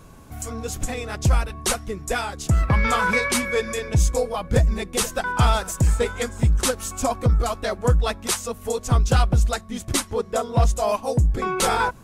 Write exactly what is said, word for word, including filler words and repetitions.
From this pain I try to duck and dodge. I'm out here even in the school, I betting against the odds. They empty clips talking about that work like it's a full-time job. It's like these people that lost all hope in God.